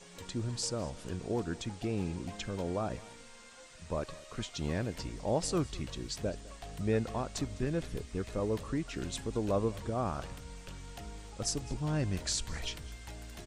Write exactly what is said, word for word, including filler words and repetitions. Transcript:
to himself in order to gain eternal life. But Christianity also teaches that men ought to benefit their fellow creatures for the love of God. A sublime expression.